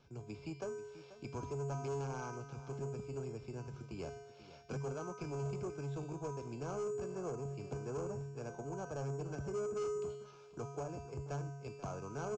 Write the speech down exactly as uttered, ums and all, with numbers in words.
nos visitan y por cierto también a nuestros propios vecinos y vecinas de Frutillar. Recordamos que el municipio autorizó un grupo determinado de emprendedores y emprendedoras de la comuna para vender una serie de productos, los cuales están empadronados